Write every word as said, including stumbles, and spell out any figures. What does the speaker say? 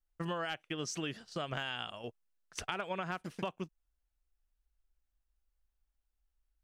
miraculously somehow. I don't want to have to fuck with